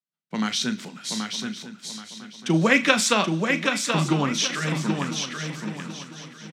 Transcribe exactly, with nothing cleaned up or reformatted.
from our sinfulness, from our sinfulness, to wake us up, to wake us up from going astray, from going astray from Him.